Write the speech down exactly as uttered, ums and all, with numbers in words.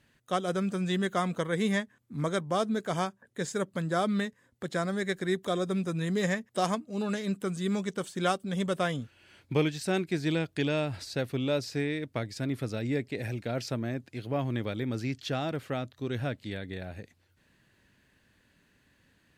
काल अदम तंजीमें काम कर रही हैं, मगर बाद में कहा कि सिर्फ पंजाब में पचानवे के करीब काल अदम तंजीमें हैं, ताहम उन्होंने इन तंजीमों की तफसीलात नहीं बताईं। बलूचिस्तान के ज़िला किला सैफुल्ला से पाकिस्तानी फ़ज़ाइया के अहलकार समेत अगवा होने वाले मज़ीद चार अफराद को रिहा किया गया है।